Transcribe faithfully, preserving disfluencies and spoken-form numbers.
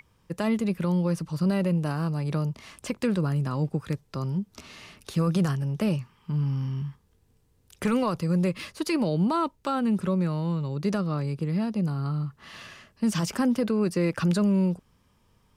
딸들이 그런 거에서 벗어나야 된다 막 이런 책들도 많이 나오고 그랬던 기억이 나는데 음, 그런 것 같아요. 근데 솔직히 뭐 엄마 아빠는 그러면 어디다가 얘기를 해야 되나. 자식한테도 이제 감정